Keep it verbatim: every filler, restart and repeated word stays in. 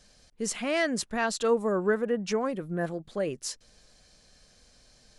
His hands passed over a riveted joint of metal plates.